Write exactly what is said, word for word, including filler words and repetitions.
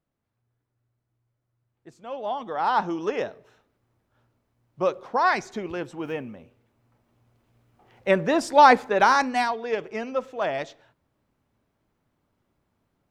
It's no longer I who live, but Christ who lives within me. And this life that I now live in the flesh,